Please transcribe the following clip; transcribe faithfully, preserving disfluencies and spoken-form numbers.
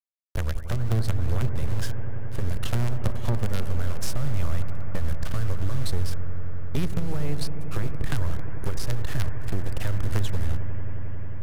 There were thunders and lightnings from the cloud that hovered over Mount Sinai in the time of Moses. Even waves of great power were sent out through the camp of Israel.